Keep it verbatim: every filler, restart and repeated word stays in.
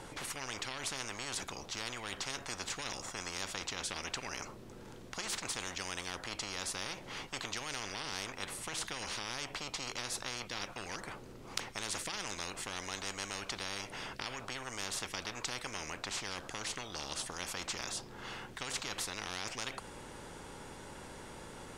performing Tarzan the Musical January tenth through the twelfth in the F H S Auditorium. Please consider joining our P T S A. You can join online at frisco high p t s a dot org. And as a final note for our Monday memo today, I would be remiss if I didn't take a moment to share a personal loss for F H S. Coach Gibson, our athletic